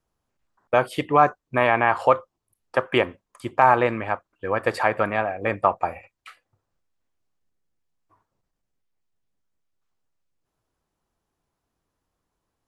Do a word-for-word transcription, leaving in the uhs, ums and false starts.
แล้วคิดว่าในอนาคตจะเปลี่ยนกีตาร์เล่นไหมครับหรือว่าจะใช้ตัวเนี้ยแหละเล่นต่อไป